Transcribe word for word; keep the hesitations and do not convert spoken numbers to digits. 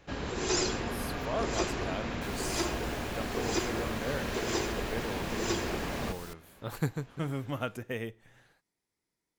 far lots of that. Just dump the whole sugar on there and get a big old gourd of mate.